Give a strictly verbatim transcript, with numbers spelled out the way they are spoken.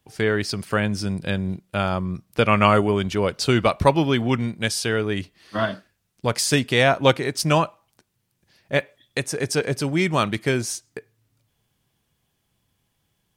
Fairy some friends and and um, that I know will enjoy it too, but probably wouldn't necessarily right like seek out. Like it's not. It, it's it's a it's a weird one because